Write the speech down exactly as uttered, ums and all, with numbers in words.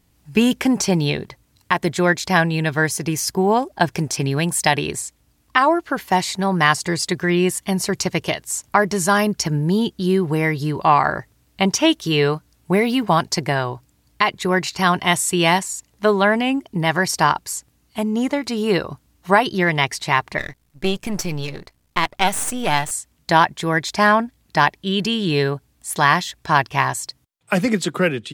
Be continued at the Georgetown University School of Continuing Studies. Our professional master's degrees and certificates are designed to meet you where you are and take you where you want to go. At Georgetown S C S, the learning never stops, and neither do you. Write your next chapter. Be continued at scs.georgetown.edu slash podcast. I think it's a credit to